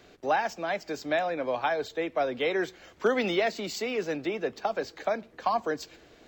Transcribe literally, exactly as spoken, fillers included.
Last night's dismantling of Ohio State by the Gators, proving the S E C is indeed the toughest con- conference